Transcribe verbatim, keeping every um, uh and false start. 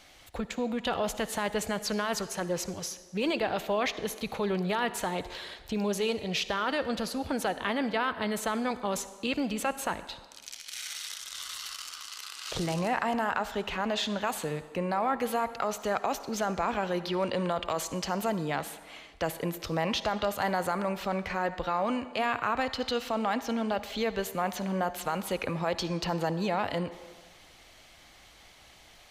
Kulturgüter aus der Zeit des Nationalsozialismus. Weniger erforscht ist die Kolonialzeit. Die Museen in Stade untersuchen seit einem Jahr eine Sammlung aus eben dieser Zeit. Klänge einer afrikanischen Rasse, genauer gesagt aus der Ost-Usambara-Region im Nordosten Tansanias. Das Instrument stammt aus einer Sammlung von Karl Braun. Er arbeitete von neunzehnhundertvier bis neunzehnhundertzwanzig im heutigen Tansania in